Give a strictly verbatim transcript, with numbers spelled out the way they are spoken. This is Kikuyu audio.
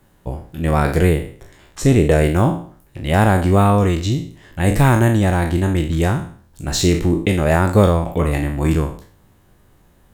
nĩ wa grey. Cylinder ĩno nĩ ya rangi wa orange na ĩkahanania rangi na mĩthia na shape ĩno ya ngoro ũrĩa nĩ mũirũ.